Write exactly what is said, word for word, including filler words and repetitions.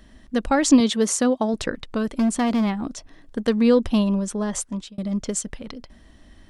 The parsonage was so altered, both inside and out, that the real pain was less than she had anticipated.